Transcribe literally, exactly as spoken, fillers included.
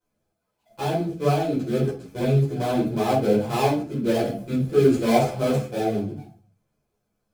I'm trying to explain to my mother how to get pictures of her phone.